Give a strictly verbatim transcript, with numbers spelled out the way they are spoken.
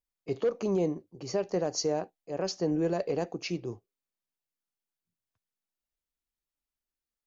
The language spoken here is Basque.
Etorkinen gizarteratzea errazten duela erakutsi du.